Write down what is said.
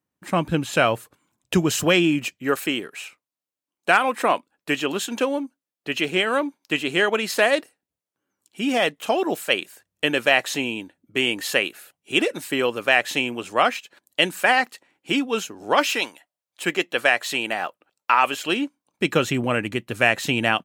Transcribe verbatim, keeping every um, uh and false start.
Trump himself to assuage your fears. Donald Trump, did you listen to him? Did you hear him? Did you hear what he said? He had total faith in the vaccine being safe. He didn't feel the vaccine was rushed. In fact, he was rushing to get the vaccine out. Obviously, because he wanted to get the vaccine out